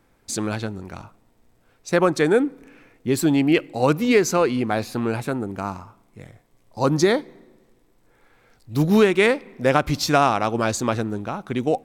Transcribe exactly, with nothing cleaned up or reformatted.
말씀을 하셨는가? 세 번째는 예수님이 어디에서 이 말씀을 하셨는가? 예. 언제? 누구에게 내가 빛이다 라고 말씀하셨는가? 그리고